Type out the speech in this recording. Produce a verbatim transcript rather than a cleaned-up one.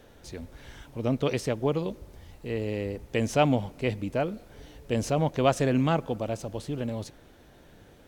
Por lo tanto, ese acuerdo eh, pensamos que es vital, pensamos que va a ser el marco para esa posible negociación.